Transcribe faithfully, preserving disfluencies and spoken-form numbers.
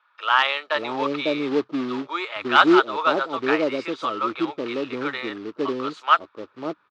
client आणि वकील दोघूही एकाच advocateचा कायदेशीर सल्लो घेऊन दिल्लीकडेन अकस्मात